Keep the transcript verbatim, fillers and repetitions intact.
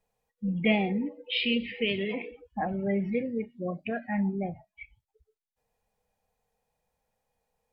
Then she filled her vessel with water and left.